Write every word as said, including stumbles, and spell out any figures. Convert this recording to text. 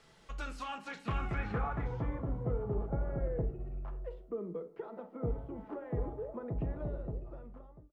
zwanzig zwanzig, ja, die schieben Filme, ey. Ich bin bekannt dafür zu flamen. Meine Kehle ist ein Flammen.